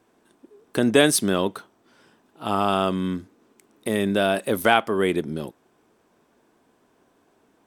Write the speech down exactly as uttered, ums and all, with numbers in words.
condensed milk, um, and uh, evaporated milk.